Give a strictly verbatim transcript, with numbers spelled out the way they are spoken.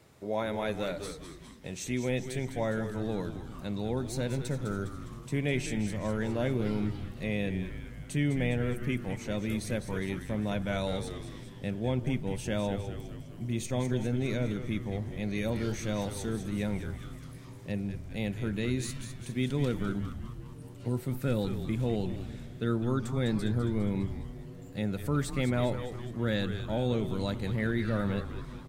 Why am I thus? And she went to inquire of the Lord. And the Lord said unto her, Two nations are in thy womb, and two manner of people shall be separated from thy bowels, and one people shall be stronger than the other people, and the elder shall serve the younger. And and her days to be delivered were fulfilled. Behold, there were twins in her womb, and the first came out red all over like an hairy garment,